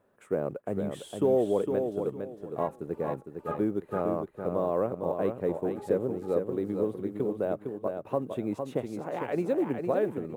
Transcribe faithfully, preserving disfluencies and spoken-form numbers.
round, and you saw what it meant to them after the game. Abubakar Kamara, or A K forty-seven, as I believe he was to be called now, like punching his chest, and he's only been playing for them